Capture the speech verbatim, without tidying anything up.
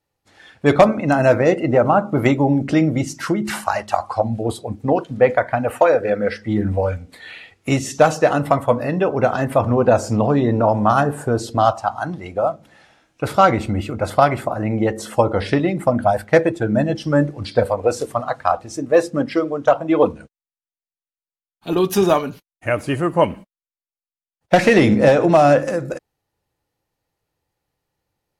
Willkommen in einer Welt, in der Marktbewegungen klingen wie Street-Fighter-Kombos und Notenbanker keine Feuerwehr mehr spielen wollen. Ist das der Anfang vom Ende oder einfach nur das neue Normal für smarte Anleger? Das frage ich mich und das frage ich vor allen Dingen jetzt Volker Schilling von Greif Capital Management und Stefan Risse von Akatis Investment. Schönen guten Tag in die Runde. Hallo zusammen. Herzlich willkommen. Herr Schilling, äh, um mal... Äh,